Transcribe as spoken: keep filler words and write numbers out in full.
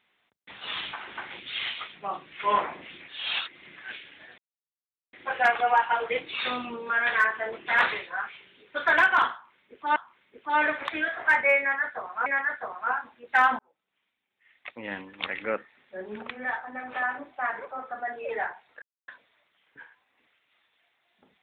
Oh, oh. Pagkagawa ka ulit yung maranasan sa atin, ha? Ito talaga. I-follow ko sa'yo ito kadena na to, ha? Na to, ha? Kita mo. Yan, lagot. Nanila ka ng gamit, sabi ko sa Manila.